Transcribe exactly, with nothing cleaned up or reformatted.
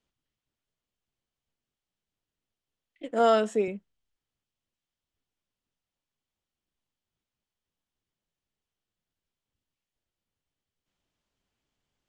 Oh, sí.